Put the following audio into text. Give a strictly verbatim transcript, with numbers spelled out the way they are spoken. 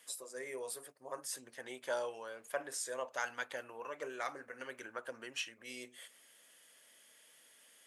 اسطى زي وظيفة مهندس الميكانيكا وفن الصيانة بتاع المكن والراجل اللي عامل برنامج المكن بيمشي بيه.